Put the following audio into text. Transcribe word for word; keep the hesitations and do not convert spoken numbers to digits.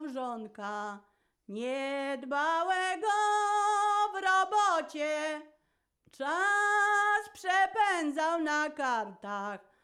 małżonka, niedbałego w robocie, czas przepędzał na kartach.